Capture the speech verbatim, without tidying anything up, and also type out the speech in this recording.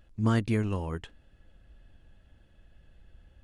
My dear Lord,